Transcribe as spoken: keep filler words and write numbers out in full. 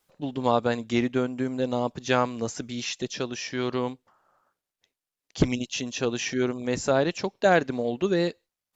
buldum abi. Hani geri döndüğümde ne yapacağım, nasıl bir işte çalışıyorum, kimin için çalışıyorum vesaire çok derdim oldu ve